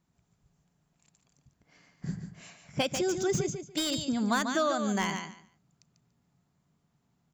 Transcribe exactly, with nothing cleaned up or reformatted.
Хочу услышать песню Мадонна.